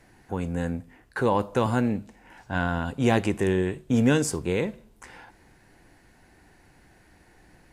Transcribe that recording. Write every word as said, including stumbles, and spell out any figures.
보이는 그 어떠한 어, 이야기들 이면 속에